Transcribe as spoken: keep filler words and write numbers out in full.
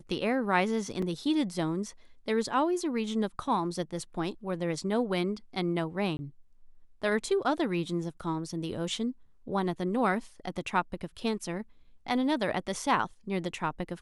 The air rises in the heated zones. There is always a region of calms at this point where there is no wind and no rain. There are two other regions of calms in the ocean, one at the north, at the Tropic of Cancer, and another at the south, near the Tropic of